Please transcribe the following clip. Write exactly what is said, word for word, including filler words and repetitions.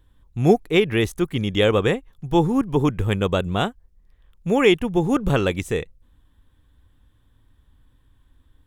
মোক এই ড্ৰেছটো কিনি দিয়াৰ বাবে বহুত বহুত ধন্যবাদ, মা! মোৰ এইটো বহুত ভাল লাগিছে।